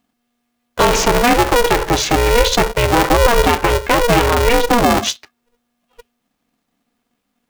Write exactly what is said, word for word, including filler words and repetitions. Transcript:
El servei de contractació d'iniciativa romandrà tancat durant el mes d'agost.